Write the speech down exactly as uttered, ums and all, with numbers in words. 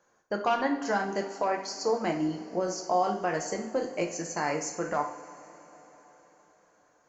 The conundrum that foiled so many was all but a simple exercise for Doctor